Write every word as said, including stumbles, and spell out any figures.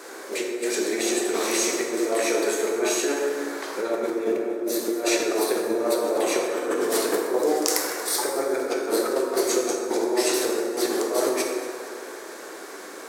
pięćset, dwieście czterdzieści pięć, dwa tysiące czternaście, zbliża się na następny raz dwa tysiące czternastego roku. Skala